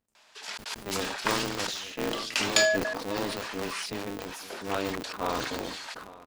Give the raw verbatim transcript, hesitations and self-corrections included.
The autonomous ship moved closer to receiving its flying cargo.